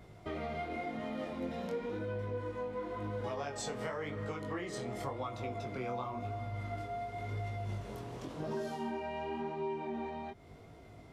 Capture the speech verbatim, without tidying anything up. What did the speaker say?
Well, that's a very good reason for wanting to be alone.